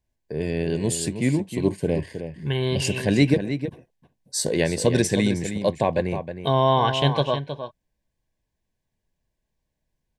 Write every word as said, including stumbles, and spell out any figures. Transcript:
آه، نص كيلو صدور فراخ. بس ماشي. تخليه جبن، ص- يعني صدر سليم مش متقطع بانيه. اه عشان تتقطع.